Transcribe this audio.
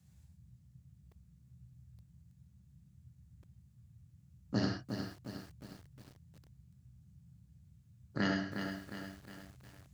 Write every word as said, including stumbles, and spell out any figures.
Mhm, mhm, mhm. Mhm, mhm, mhm, mhm.